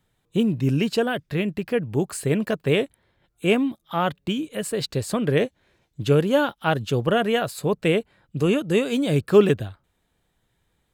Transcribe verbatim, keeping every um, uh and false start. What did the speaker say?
ᱤᱧ ᱫᱤᱞᱞᱤ ᱪᱟᱞᱟᱜ train ticket book ᱥᱮᱱ ᱠᱟᱛᱮ ᱮᱢ ᱟᱨ ᱴᱤ ᱮᱥ ᱥᱴᱮᱥᱚᱱ ᱨᱮ ᱡᱚᱨᱭᱟ ᱟᱨ ᱡᱚᱵᱨᱟ ᱨᱮᱭᱟᱜ ᱥᱚ ᱛᱮ ᱫᱚᱭᱚᱜ ᱫᱚᱭᱚᱜ ᱤᱧ ᱟᱹᱭᱠᱟᱹᱣ ᱞᱮᱫᱟ ᱾